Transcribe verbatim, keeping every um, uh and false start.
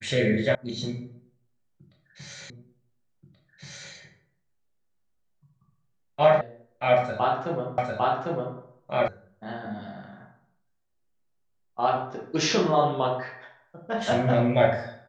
bir şey vereceğim. için Art, artı. Arttı mı? Artı. Arttı mı? Artı. Ha. Arttı. Işınlanmak. Işınlanmak.